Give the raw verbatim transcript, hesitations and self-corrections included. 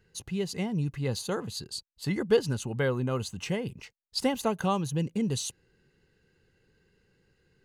U S P S and U P S services, so your business will barely notice the change. Stamps dot com has been indispensable.